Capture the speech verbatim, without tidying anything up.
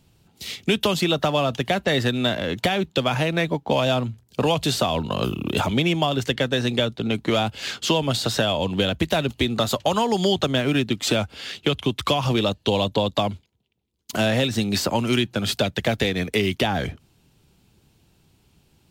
Nyt on sillä tavalla, että käteisen käyttö vähenee koko ajan. Ruotsissa on ihan minimaalista käteisen käyttö nykyään. Suomessa se on vielä pitänyt pintansa. On ollut muutamia yrityksiä, jotkut kahvilat tuolla tuota, Helsingissä on yrittänyt sitä, että käteinen ei käy.